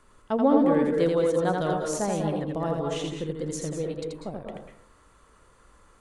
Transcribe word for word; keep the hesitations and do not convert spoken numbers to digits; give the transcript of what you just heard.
I wonder if there was another saying in the Bible she could have been so ready to quote.